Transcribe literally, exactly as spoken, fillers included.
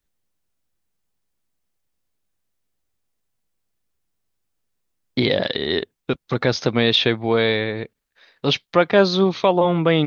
Yeah, eh, por acaso também achei bué. Eles por acaso falam bem